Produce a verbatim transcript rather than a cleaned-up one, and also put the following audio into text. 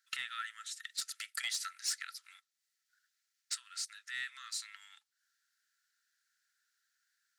系がありまして、ちょっとびっくりしたんですけれども、そうですね。で、まあその